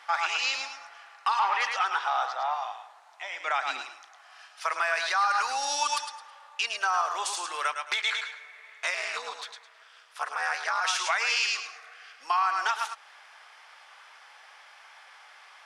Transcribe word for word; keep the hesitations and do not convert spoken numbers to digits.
इब्राहीम आरिद अन हाज़ा, ए इब्राहीम, फरमाया या लूत इन्ना रुसुल रब्बिक, ए लूत, फरमाया या शुआइब मा नफ